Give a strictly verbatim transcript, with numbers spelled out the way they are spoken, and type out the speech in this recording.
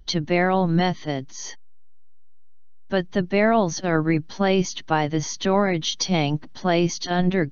tap-to-barrel methods. But the barrels are replaced by the storage tank placed under